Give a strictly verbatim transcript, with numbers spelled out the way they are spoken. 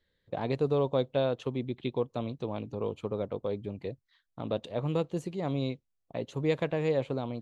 আগে তো ধরো কয়েকটা ছবি বিক্রি করতামই তোমার ধরো ছোটখাটো কয়েকজনকে, বাট এখন ভাবতেছি কি আমি এই ছবি আঁকাটাকে আসলে আমি